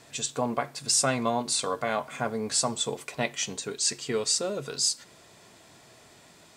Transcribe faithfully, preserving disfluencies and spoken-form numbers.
just gone back to the same answer about having some sort of connection to its secure servers.